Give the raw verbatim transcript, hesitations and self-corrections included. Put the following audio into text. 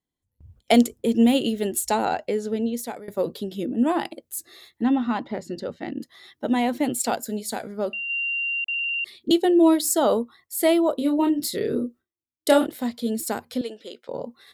And it may even start is when you start revoking human rights. And I'm a hard person to offend, but my offense starts when you start revoking. Even more so, say what you want to. Don't fucking start killing people.